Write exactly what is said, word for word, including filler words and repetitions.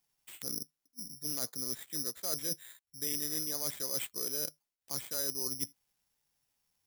Hani bunun hakkında bir fikrim yok. Sadece beyninin yavaş yavaş böyle aşağıya doğru git